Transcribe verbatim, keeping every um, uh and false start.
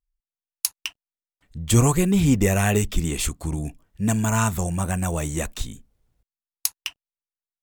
Njoroge nĩ hĩndĩ ararĩkirie cukuru na marathomaga na Waiyaki.